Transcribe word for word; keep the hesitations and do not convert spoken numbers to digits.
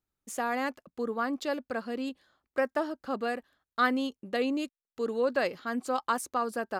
साळ्यांत पूर्वांचल प्रहरी, प्रतह खबर आनी दैनिक पूर्वोदय हांचो आस्पाव जाता.